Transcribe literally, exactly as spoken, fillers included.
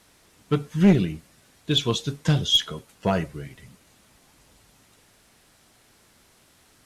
But really, this was the telescope vibrating.